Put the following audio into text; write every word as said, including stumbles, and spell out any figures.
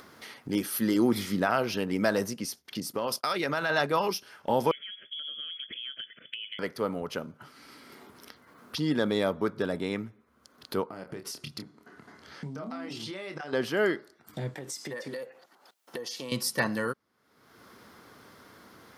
les fléaux du village, les maladies qui se, qui se passent. Ah, il y a mal à la gorge, on va avec toi, mon chum. Puis le meilleur bout de la game, t'as un petit pitou. T'as un chien dans le jeu. Un petit pitou. Le, le, le chien du Tanner.